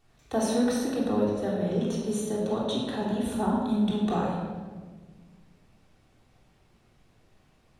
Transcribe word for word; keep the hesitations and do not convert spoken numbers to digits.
Das höchste Gebäude der Welt ist der Burj Khalifa in Dubai.